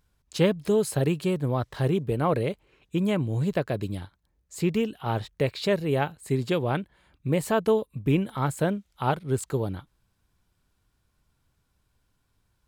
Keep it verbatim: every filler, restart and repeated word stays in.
Chef ᱫᱚ ᱥᱟᱹᱨᱤᱜᱮ ᱱᱚᱶᱟ ᱛᱷᱟᱹᱨᱤ ᱵᱮᱱᱟᱣ ᱨᱮ ᱤᱧᱮ ᱢᱩᱦᱤᱛ ᱟᱠᱟᱫᱤᱧᱟᱹ; ᱥᱤᱰᱤᱞ ᱟᱨ ᱴᱮᱠᱥᱪᱟᱨ ᱨᱮᱭᱟᱜ ᱥᱤᱨᱡᱟᱹᱣᱟᱱ ᱢᱮᱥᱟ ᱫᱚ ᱵᱤᱱ ᱟᱸᱥ ᱟᱱ ᱟᱨ ᱨᱟᱹᱥᱠᱟᱹᱣᱟᱱᱟᱜ ᱾